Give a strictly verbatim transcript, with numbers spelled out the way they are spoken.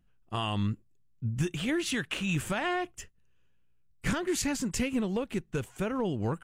Um, th- here's your key fact. Congress hasn't taken a look at the federal work